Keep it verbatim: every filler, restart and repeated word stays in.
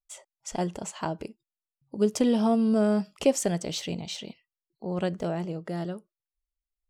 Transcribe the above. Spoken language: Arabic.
سألت أصحابي وقلت لهم كيف سنة عشرين عشرين، وردوا علي وقالوا